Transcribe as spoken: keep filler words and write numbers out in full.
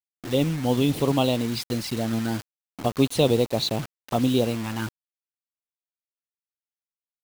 Lehen modu informalean iristen ziren ona, bakoitza bere kasa, familiaren gana.